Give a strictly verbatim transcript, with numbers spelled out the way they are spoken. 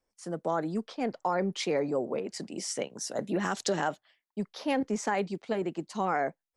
in the body. You can't armchair your way to these things, right? You have to have, you can't decide you play the guitar